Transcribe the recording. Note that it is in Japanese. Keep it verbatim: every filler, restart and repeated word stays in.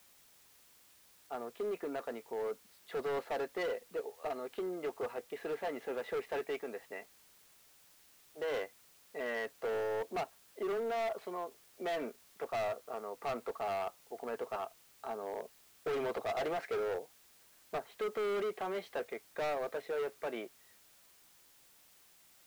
あの筋肉の中にこう貯蔵されて、であの筋力を発揮する際にそれが消費されていくんですね。で、えー、っとまあいろんなその麺とかあのパンとかお米とかあのお芋とかありますけど、まあ、一通り試した結果、私はやっぱり